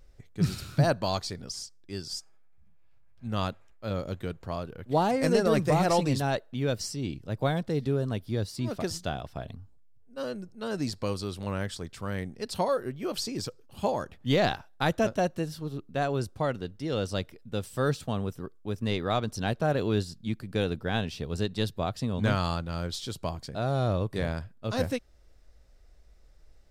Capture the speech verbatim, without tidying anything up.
because bad boxing is is not a, a good project. Why are and they then, doing like, boxing they had all these... and not U F C? Like, why aren't they doing like U F C no, style fighting? None, none of these bozos want to actually train. It's hard. U F C is hard. Yeah, I thought uh, that this was that was part of the deal. Is like the first one with with Nate Robinson. I thought it was you could go to the ground and shit. Was it just boxing only? No, no, it was just boxing. Oh, okay. Yeah, okay. I think